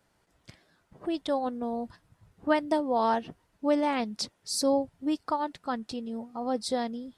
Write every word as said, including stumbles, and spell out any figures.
We don't know when the war will end, so we can't continue our journey.